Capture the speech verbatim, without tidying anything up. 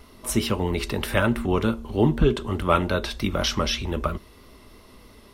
Sicherung nicht entfernt wurde, rumpelt und wandert die Waschmaschine beim